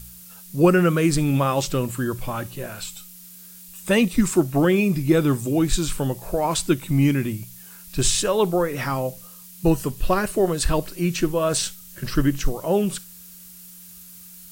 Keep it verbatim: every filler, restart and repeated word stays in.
What an amazing milestone for your podcast. Thank you for bringing together voices from across the community to celebrate how both the platform has helped each of us contribute to our own